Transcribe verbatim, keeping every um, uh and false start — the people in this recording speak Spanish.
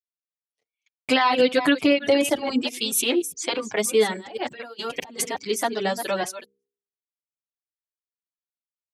Claro, yo creo que debe ser muy difícil ser un presidente, pero y que esté utilizando las drogas